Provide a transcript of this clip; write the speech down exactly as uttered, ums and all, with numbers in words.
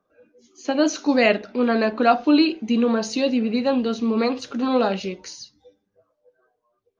S'ha descobert una necròpoli d'inhumació dividida en dos moments cronològics.